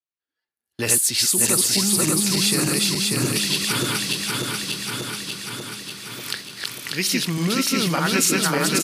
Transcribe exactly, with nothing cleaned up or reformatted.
lässt sich so das Unmögliche richtig möglich machen.